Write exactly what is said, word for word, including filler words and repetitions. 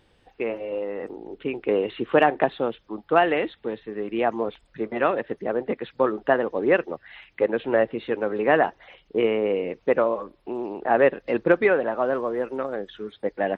que, en fin, que si fueran casos puntuales, pues diríamos primero, efectivamente, que es voluntad del gobierno, que no es una decisión obligada. Eh, pero, a ver, el propio delegado del gobierno en sus declaraciones